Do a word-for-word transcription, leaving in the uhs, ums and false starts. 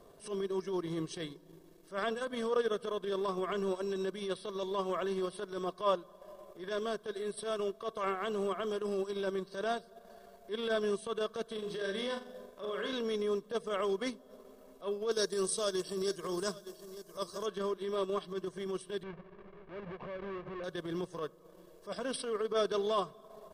من أجورهم شيء. فعن أبي هريرة رضي الله عنه أن النبي صلى الله عليه وسلم قال: إذا مات الإنسان انقطع عنه عمله إلا من ثلاث: إلا من صدقة جارية أو علم ينتفع به أو ولد صالح يدعو له. أخرجه الإمام أحمد في مسنده والبخاري في الأدب المفرد. فاحرصوا عباد الله